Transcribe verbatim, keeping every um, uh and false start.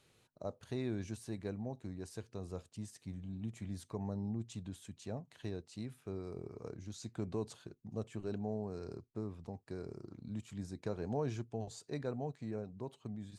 Après, euh, je sais également qu'il y a certains artistes qui l'utilisent comme un outil de soutien créatif. Euh, je sais que d'autres, naturellement, euh, peuvent donc euh, l'utiliser carrément. Et je pense également qu'il y a d'autres musiciens